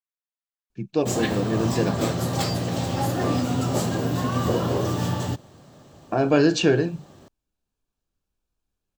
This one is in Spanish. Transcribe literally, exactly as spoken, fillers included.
Piuttosto che dormire entera. A mí me parece chévere.